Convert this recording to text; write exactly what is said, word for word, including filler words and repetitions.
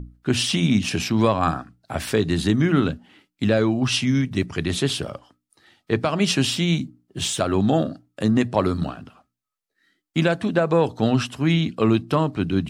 que si ce souverain a fait des émules, il a aussi eu des prédécesseurs. Et parmi ceux-ci, Salomon n'est pas le moindre. Il a tout d'abord construit le temple de Dieu.